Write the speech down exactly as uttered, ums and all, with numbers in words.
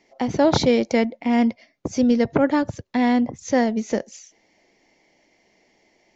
associated and similar products and services.